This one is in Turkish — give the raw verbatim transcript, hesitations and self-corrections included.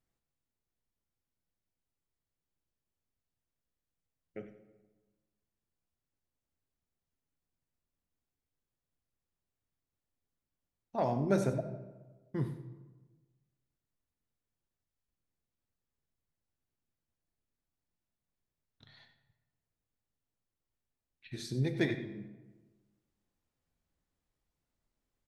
Tamam mesela. Hı. Kesinlikle gittim.